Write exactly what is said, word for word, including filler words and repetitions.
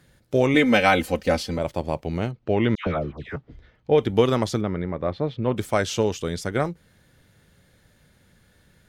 Πολύ μεγάλη φωτιά σήμερα αυτά που θα πούμε. Πολύ μεγάλη φωτιά. Ότι μπορείτε να μας στέλνετε τα μηνύματά σας. Notify Show στο Instagram.